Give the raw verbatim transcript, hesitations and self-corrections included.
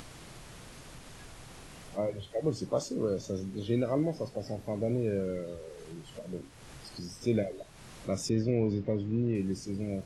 Ouais, le Super Bowl, c'est passé, ouais. Ça, généralement, ça se passe en fin d'année, euh, le Super Bowl. Parce que c'est la, la, la saison aux États-Unis et les saisons